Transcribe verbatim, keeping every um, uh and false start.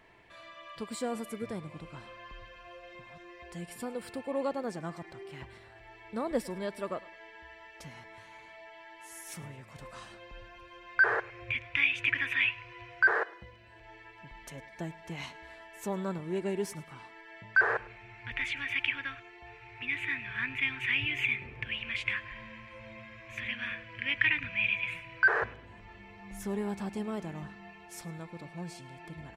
特殊暗殺部隊のことか。敵さんの懐刀じゃなかったっけ？なんでそんな奴らがって、そういうことか。撤退してください。撤退ってそんなの上が許すのか？私は先ほど皆さんの安全を最優先と言いました。それは上からの命令です。それは建前だろ。そんなこと本心で言ってるなら。